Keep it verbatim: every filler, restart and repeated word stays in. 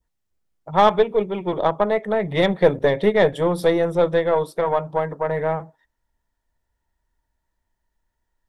हाँ बिल्कुल बिल्कुल, अपन एक ना गेम खेलते हैं, ठीक है? जो सही आंसर देगा उसका वन पॉइंट पड़ेगा।